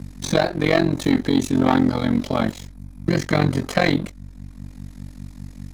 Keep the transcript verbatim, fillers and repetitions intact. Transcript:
set the end two pieces of angle in place. I'm just going to take